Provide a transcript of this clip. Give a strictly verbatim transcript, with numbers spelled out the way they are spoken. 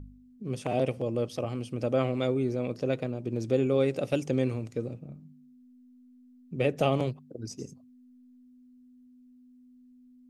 مش عارف والله بصراحة، مش متابعهم قوي زي ما قلت لك. انا بالنسبة لي اللي هو ايه، اتقفلت منهم كده، بعدت عنهم خالص يعني.